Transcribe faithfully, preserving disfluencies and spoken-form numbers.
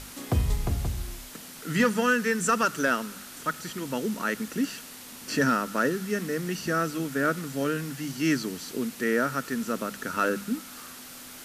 Wir wollen den Sabbat lernen. Fragt sich nur, warum eigentlich? Tja, weil wir nämlich ja so werden wollen wie Jesus. Und der hat den Sabbat gehalten